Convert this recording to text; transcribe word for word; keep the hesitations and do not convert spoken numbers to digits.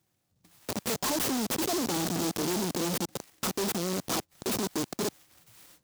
할수 있는 최선을 다해서 여러분들한테 앞에서